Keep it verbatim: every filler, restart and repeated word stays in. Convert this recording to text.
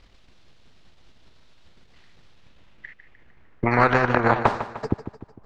وما لا